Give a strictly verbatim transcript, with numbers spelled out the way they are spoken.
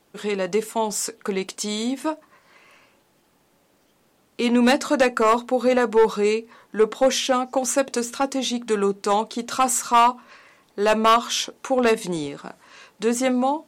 la défense collective et nous mettre d'accord pour élaborer le prochain concept stratégique de l'OTAN qui tracera la marche pour l'avenir. Deuxièmement,